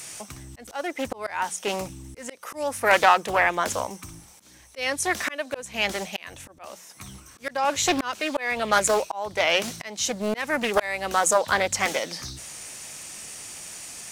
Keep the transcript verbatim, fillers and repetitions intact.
And so other people were asking, is it cruel for a dog to wear a muzzle? The answer kind of goes hand in hand for both. Your dog should not be wearing a muzzle all day and should never be wearing a muzzle unattended.